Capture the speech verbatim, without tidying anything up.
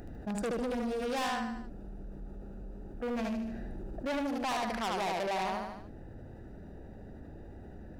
หนังสือพิมพ์นี้หรือยังรู้ไหมเรื่องนี้กลายเป็นข่าวใหญ่ไปแล้ว